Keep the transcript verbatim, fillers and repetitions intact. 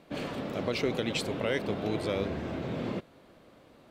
большое количество проектов будет за